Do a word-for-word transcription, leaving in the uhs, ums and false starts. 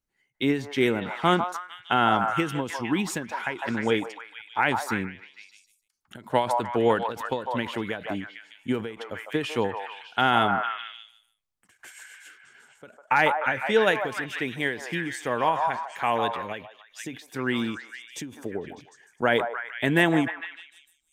is Jalen Hunt. Um, his most recent height and weight I've seen across the board. Let's pull it to make sure we got the U of H official. Um, but I, I feel like what's interesting here is he started off college at like six three, two forty, right? And then we